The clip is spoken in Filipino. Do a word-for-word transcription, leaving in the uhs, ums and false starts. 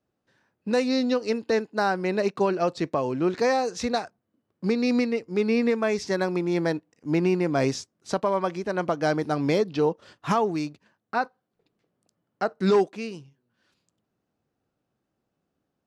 na yun yung intent namin na i-call out si Paulul. Kaya sina minimini, minimize niya ng minimin, minimize sa pamamagitan ng paggamit ng medyo, hawig, at at low-key.